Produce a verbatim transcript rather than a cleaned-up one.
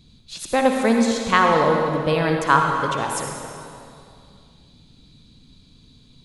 She spread a fringed towel over the bare top of the dresser.